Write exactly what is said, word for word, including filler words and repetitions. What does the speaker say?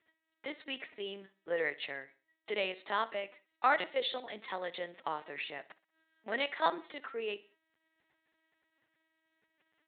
This week's theme, literature. Today's topic, artificial intelligence authorship. When it comes to create